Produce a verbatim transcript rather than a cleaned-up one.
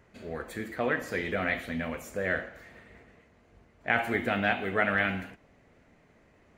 or tooth colored, so you don't actually know it's there. After we've done that, we run around